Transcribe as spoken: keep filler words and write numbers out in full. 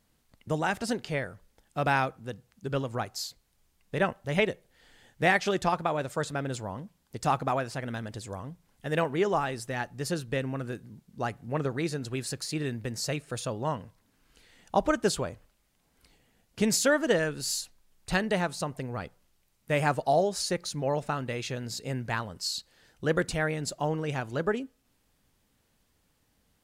The left doesn't care about the, the Bill of Rights. They don't. They hate it. They actually talk about why the First Amendment is wrong. They talk about why the Second Amendment is wrong. And they don't realize that this has been one of the like one of the reasons we've succeeded and been safe for so long. I'll put it this way. Conservatives tend to have something right. They have all six moral foundations in balance. Libertarians only have liberty.